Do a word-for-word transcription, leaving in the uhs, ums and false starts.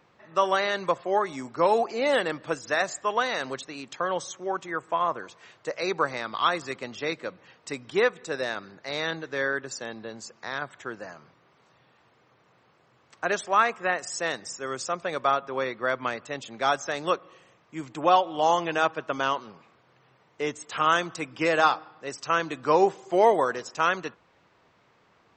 the land before you. Go in and possess the land which the Eternal swore to your fathers, to Abraham, Isaac, and Jacob, to give to them and their descendants after them. I just like that sense. There was something about the way it grabbed my attention. God saying, look, you've dwelt long enough at the mountain. It's time to get up. It's time to go forward. It's time to